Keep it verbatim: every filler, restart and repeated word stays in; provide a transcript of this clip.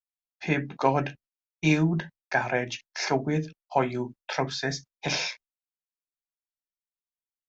Pibgod, uwd, garej, llywydd, hoyw, trowsus, hyll.